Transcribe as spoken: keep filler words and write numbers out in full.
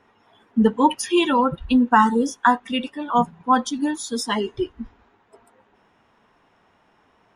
The books he wrote in Paris are critical of Portuguese society.